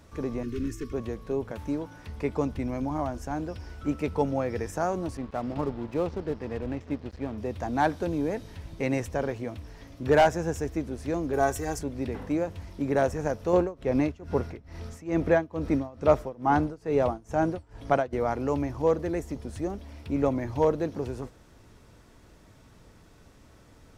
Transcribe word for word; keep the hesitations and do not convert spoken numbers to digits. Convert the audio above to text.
creyendo en este proyecto educativo, que continuemos avanzando y que como egresados nos sintamos orgullosos de tener una institución de tan alto nivel en esta región. Gracias a esta institución, gracias a sus directivas y gracias a todo lo que han hecho, porque siempre han continuado transformándose y avanzando para llevar lo mejor de la institución y lo mejor del proceso